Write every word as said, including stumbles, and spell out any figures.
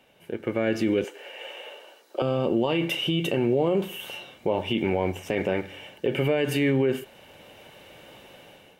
It provides you with uh, light, heat, and warmth. Well, heat and warmth, same thing. It provides you with